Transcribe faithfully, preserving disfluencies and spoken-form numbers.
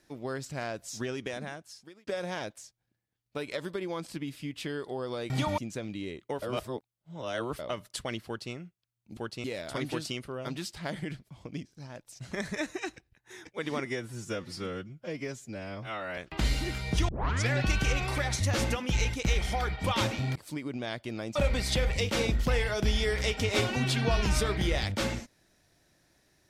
Worst hats. Really bad hats? Really bad hats. Like, everybody wants to be Future or, like, nineteen seventy-eight. Or, or, or well, I ref- of twenty fourteen? fourteen? Yeah. twenty fourteen for real? I'm just tired of all these hats. When do you want to get into this episode? I guess now. All right. Yo, it's Eric, a k a. Crash Test Dummy, a k a. Hard Body. Fleetwood Mac in nineteen... What up, it's Jeff, a k a. Player of the Year, a k a. Uchiwali Zerbiak.